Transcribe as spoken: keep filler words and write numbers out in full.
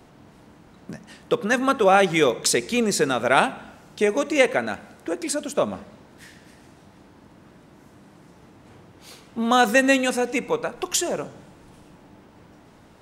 Ναι. Το Πνεύμα το Άγιο ξεκίνησε να δρά και εγώ τι έκανα? Του έκλεισα το στόμα. Μα δεν ένιωθα τίποτα. Το ξέρω.